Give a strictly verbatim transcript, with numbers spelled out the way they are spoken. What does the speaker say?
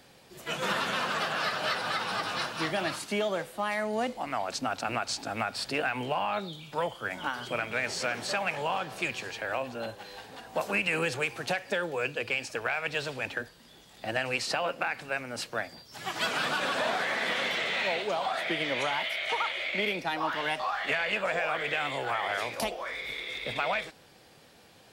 You're gonna steal their firewood? Well, no, it's not. I'm not. I'm not stealing. I'm log brokering. Uh. That's what I'm doing. It's, I'm selling log futures, Harold. Uh, what we do is we protect their wood against the ravages of winter, and then we sell it back to them in the spring. Oh, well, speaking of rats, meeting time, Uncle Red. Yeah, you go ahead. I'll be down in a little while, Harold. Take. If my wife.